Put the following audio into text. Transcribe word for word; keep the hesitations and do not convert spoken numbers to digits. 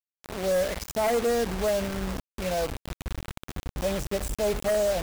we're excited when, you know, things get safer